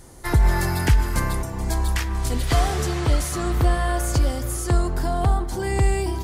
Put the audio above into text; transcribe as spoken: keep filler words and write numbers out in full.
An emptiness so vast yet so